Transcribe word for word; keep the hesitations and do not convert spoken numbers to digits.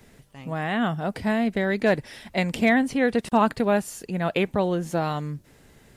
thing. Wow. Okay. Very good. And Karen's here to talk to us. You know, April is um,